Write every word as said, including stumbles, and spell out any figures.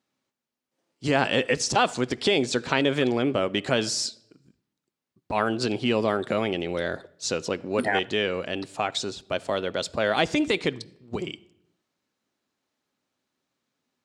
Yeah, it's tough with the Kings. They're kind of in limbo because Barnes and Hield aren't going anywhere. So it's like, what yeah. do they do? And Fox is by far their best player. I think they could wait.